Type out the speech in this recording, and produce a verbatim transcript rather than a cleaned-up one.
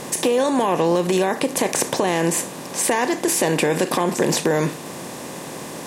scale model of the architect's plans sat at the center of the conference room.